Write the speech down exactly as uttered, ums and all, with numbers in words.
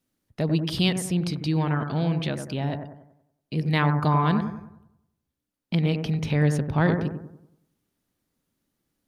that we can't seem to do on our own just yet is now gone, and it can tear us apart.